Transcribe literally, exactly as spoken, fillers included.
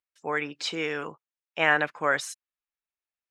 forty-two. And of course,